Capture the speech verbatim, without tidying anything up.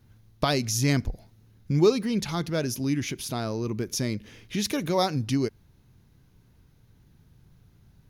by example. And Willie Green talked about his leadership style a little bit, saying, you just got to go out and do it.